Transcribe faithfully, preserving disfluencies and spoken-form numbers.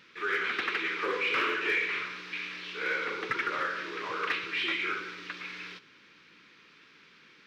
Agreement to the approach that we're taking uh, with regard to an order of procedure.